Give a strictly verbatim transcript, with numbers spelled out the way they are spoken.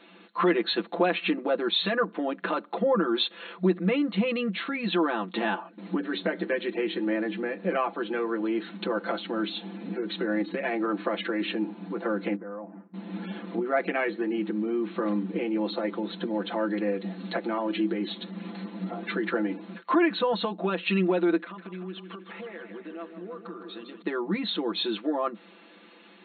Critics have questioned whether CenterPoint cut corners with maintaining trees around town. With respect to vegetation management, it offers no relief to our customers who experience the anger and frustration with Hurricane Beryl. We recognize the need to move from annual cycles to more targeted, technology-based uh, tree trimming. Critics also questioning whether the company was prepared with enough workers and if their resources were on